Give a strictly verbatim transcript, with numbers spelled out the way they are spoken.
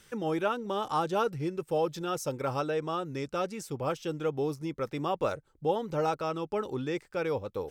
મોઇરાંગમાં આઝાદ હિંદ ફૌજના સંગ્રહાલયમાં નેતાજી સુભાષચંદ્ર બોઝની પ્રતિમા પર બોમ્બ ધડાકાનો પણ ઉલ્લેખ કર્યો હતો.